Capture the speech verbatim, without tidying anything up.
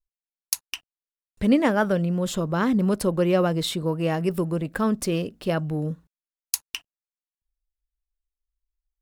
Penina Gathoni Mucomba nĩ mũtongoria wa gĩcigo gĩa Gĩthũngũri County, Kiambu.